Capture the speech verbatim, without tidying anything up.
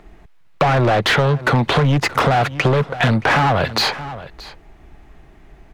Bilateral complete cleft lip and palate.